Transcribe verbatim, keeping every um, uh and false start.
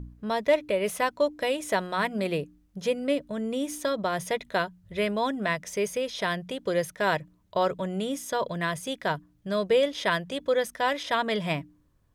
Mother Teresa को कई सम्मान मिले, जिनमें उन्नीस सौ बासठ का रेमोन मैग्सेसे शांति पुरस्कार और उन्नीस सौ उनासी का नोबेल शांति पुरस्कार शामिल हैं।